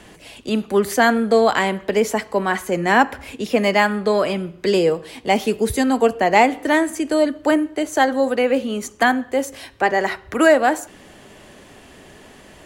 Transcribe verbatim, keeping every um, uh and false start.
impulsando a empresas como ASENAP y generando empleo. La ejecución no cortará el tránsito del puente, salvo breves instantes para las pruebas.